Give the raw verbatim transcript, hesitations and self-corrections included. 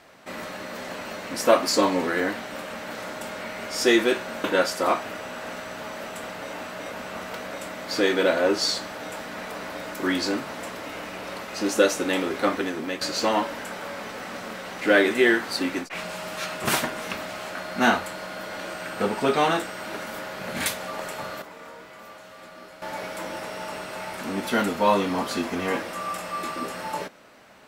Stop the song over here. Save it to the desktop. Save it as Reason, since that's the name of the company that makes the song. Drag it here so you can. Now, double click on it. Let me turn the volume up so you can hear it.